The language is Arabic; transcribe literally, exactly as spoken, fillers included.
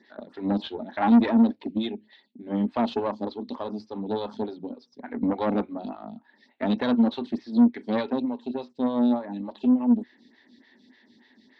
في الماتش ده. انا كان عندي امل كبير انه ما ينفعش بقى خلاص، قلت خلاص يا اسطى الموضوع ده خلص بقى يعني بمجرد ما يعني ثلاث ماتشات في السيزون كفايه، وثلاث ماتشات يا اسطى يعني ماتشين منهم